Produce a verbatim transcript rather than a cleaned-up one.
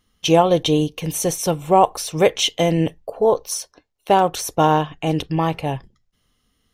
Geology consists of rocks rich in quartz, feldspar and mica.